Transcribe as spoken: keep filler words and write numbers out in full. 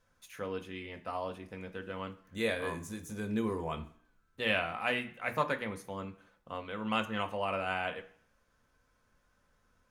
trilogy anthology thing that they're doing. Yeah, um, it's, it's the newer one. Yeah, I, I thought that game was fun. Um, it reminds me an awful lot of that. It,